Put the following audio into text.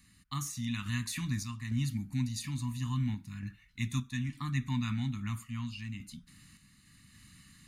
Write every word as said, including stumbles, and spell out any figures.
Ainsi, la réaction des organismes aux conditions environnementales est obtenue indépendamment de l'influence génétique.